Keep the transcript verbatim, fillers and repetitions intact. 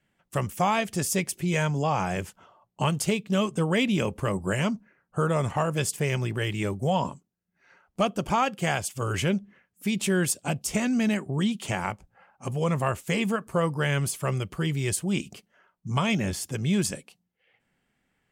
from five to six p.m. live on Take Note, the radio program, heard on Harvest Family Radio Guam. But the podcast version features a ten-minute recap of one of our favorite programs from the previous week, minus the music.